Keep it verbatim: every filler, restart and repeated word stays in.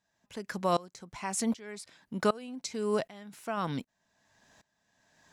applicable to passengers going to and from